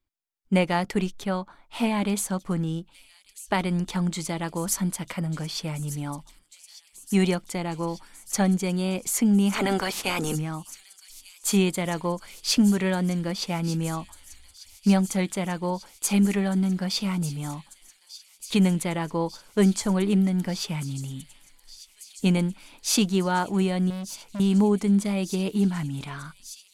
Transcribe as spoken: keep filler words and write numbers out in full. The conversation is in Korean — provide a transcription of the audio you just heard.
내가 돌이켜 해 아래서 보니 빠른 경주자라고 선착하는 것이 아니며 유력자라고 전쟁에 승리하는 것이 아니며 지혜자라고 식물을 얻는 것이 아니며 명철자라고 재물을 얻는 것이 아니며 기능자라고 은총을 입는 것이 아니니 이는 시기와 우연이 이 모든 자에게 임함이라.